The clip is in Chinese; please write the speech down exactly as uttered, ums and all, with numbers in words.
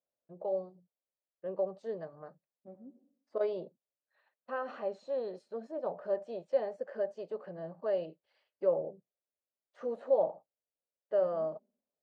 人工人工智能嘛，嗯哼，所以它还是说是一种科技，既然是科技，就可能会有出错的